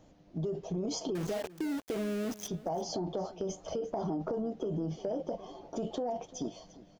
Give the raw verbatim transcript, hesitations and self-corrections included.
De plus, les activités municipales sont orchestrées par un comité des fêtes plutôt actif.